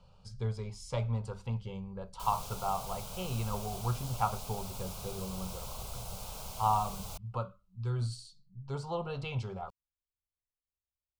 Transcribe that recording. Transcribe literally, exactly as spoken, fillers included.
there's a segment of thinking that talks about like, hey, you know, we're, we're choosing Catholic schools because they're the only ones that are open. Um, but there's there's a little bit of danger in that.